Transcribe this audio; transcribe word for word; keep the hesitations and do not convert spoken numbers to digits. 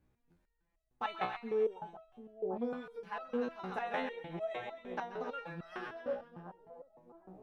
ไปกับกูมึงสุดท้ายมึงทำใจได้เว้ยแต่ต้องเลิกมา